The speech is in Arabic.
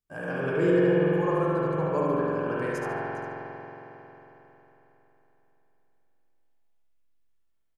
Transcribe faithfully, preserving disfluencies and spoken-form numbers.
اغلبيه تكون الكوره، فانت بتروح برضه للاغلبيه ساعات.